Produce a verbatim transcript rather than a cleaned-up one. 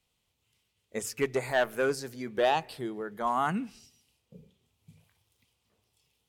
It's good to have those of you back who were gone.